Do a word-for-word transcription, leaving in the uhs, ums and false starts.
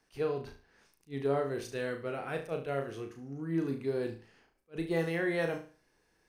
killed Yu Darvish there, but I thought Darvish looked really good. But again, Arrieta,